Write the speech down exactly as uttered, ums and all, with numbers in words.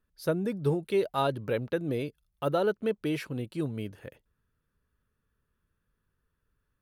संदिग्धों के आज ब्रैम्पटन में अदालत में पेश होने की उम्मीद है।